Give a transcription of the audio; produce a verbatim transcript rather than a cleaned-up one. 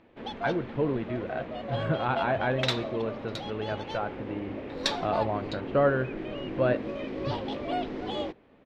I would totally do that. I, I think Malik Willis doesn't really have a shot to be uh, a long-term starter, but